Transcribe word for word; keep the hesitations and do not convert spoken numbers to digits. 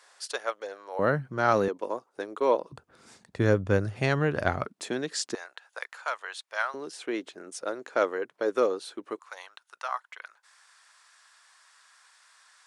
to have been more malleable than gold, to have been hammered out to an extent that covers boundless regions uncovered by those who proclaimed the doctrine.